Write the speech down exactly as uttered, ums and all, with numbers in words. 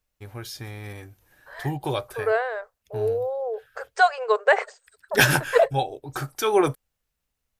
훨씬 좋을 것 같아. 그래. 음. 오, 극적인 건데? 뭐 극적으로